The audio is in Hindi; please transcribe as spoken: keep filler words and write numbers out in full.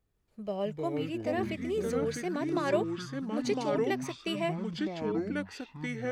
बॉल को बॉल मेरी को तरफ इतनी मेरी जोर तरफ से मत इतनी मारो। जोर से मत मुझे चोट मारो। लग सकती है। मुझे चोट लग सकती है।